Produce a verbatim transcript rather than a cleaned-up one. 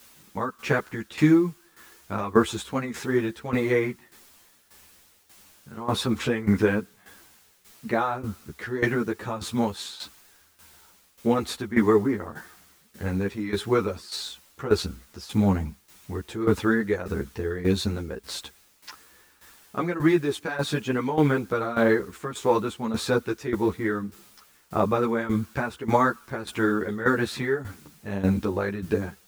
Mark chapter two, uh, verses twenty-three to twenty-eight. An awesome thing that God, the creator of the cosmos, wants to be where we are, and that he is with us, present this morning. Where two or three are gathered, there he is in the midst. I'm going to read this passage in a moment, but I, first of all, just want to set the table here. Uh, by the way, I'm Pastor Mark, Pastor Emeritus here, and delighted to